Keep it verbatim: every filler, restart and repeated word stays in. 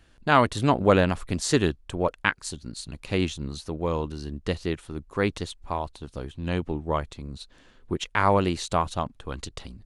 Now it is not well enough considered to what accidents and occasions the world is indebted for the greatest part of those noble writings which hourly start up to entertain